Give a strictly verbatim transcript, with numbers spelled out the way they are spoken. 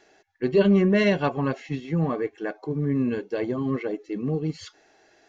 Le dernier maire avant la fusion avec la commune d'Hayange a été Maurice